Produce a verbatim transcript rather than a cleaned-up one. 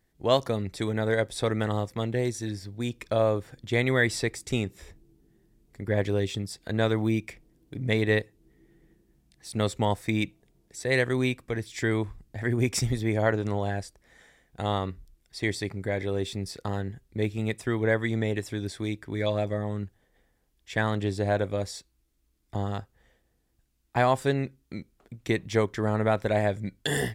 Welcome to another episode of Mental Health Mondays. It is the week of January sixteenth. Congratulations. Another week. We made it. It's no small feat. I say it every week, but it's true. Every week seems to be harder than the last. Um, seriously, congratulations on making it through whatever you made it through this week. We all have our own challenges ahead of us. Uh, I often get joked around about that I have